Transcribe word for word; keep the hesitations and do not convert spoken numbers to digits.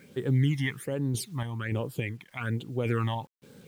immediate friends may or may not think, and whether or not